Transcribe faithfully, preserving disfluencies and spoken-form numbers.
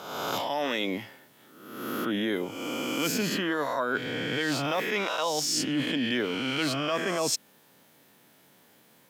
calling for you. Listen to your heart. There's nothing else you can do. There's nothing else